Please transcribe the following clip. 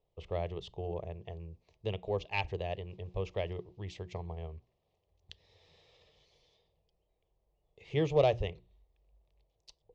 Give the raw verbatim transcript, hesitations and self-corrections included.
postgraduate school, and, and then, of course, after that in, in postgraduate research on my own. Here's what I think.